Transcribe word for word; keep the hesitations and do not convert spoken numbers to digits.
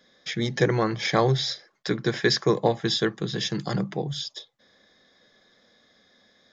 Schwieterman-Schauss took the fiscal officer position unopposed.